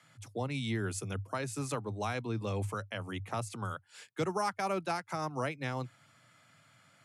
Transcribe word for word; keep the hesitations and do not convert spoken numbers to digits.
twenty years, and their prices are reliably low for every customer. Go to rock auto dot com right now and